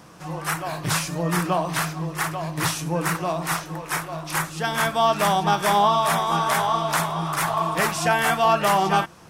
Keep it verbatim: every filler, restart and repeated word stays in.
اشوالله اشوالله شه والا مقام ای شه والا مقام